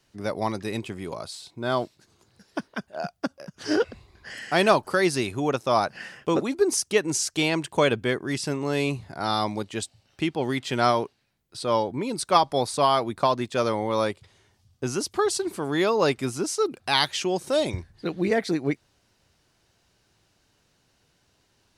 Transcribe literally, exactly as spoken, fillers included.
that wanted to interview us. Now, uh, I know, crazy. Who would have thought? But we've been getting scammed quite a bit recently um, with just people reaching out. So me and Scott both saw it. We called each other and we're like, is this person for real? Like, is this an actual thing? So we actually... we.